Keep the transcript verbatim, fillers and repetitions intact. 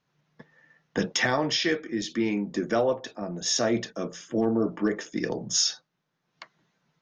The township is being developed on the site of former brick fields.